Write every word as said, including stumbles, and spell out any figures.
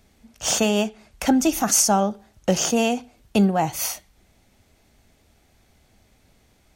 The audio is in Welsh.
Lle cymdeithasol, y lle unwaith.